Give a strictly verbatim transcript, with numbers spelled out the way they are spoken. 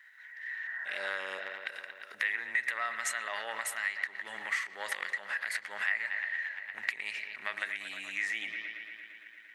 آه ده غير ان انت بقى مثلا لو هو مثلا هيطلب لهم مشروبات او يطلب لهم حاجه ممكن ايه المبلغ يزيد.